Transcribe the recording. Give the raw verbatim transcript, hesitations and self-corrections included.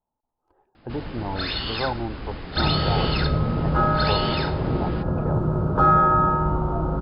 Additionally, the Romans were strong down and